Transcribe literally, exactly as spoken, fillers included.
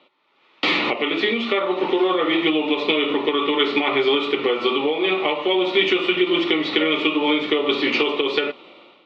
Апеляційну скаргу прокурора відділу обласної прокуратури Смаги залишити без задоволення, а ухвалу слідчого судді Луцького міськрайонного суду Волинської області від шостого серпня